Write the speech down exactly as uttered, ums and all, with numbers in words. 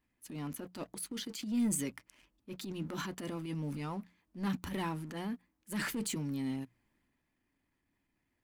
Fascynujące to usłyszeć język, jakimi bohaterowie mówią. Naprawdę zachwycił mnie.